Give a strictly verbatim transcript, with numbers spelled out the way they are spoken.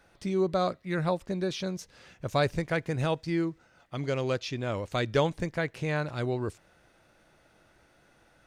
to you about your health conditions. If I think I can help you, I'm going to let you know. If I don't think I can, I will refer